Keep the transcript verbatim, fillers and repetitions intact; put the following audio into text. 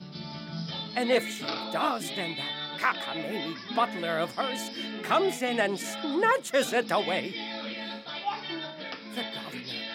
And if she does, then that cockamamie butler of hers comes in and snatches it away. The governor